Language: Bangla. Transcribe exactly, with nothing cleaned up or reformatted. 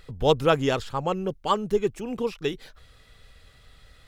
বদরাগী আর সামান্য পান থেকে চুন খসলেই